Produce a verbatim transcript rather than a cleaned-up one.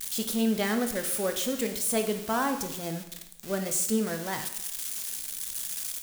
She came down with her four children to say goodbye to him when the steamer left.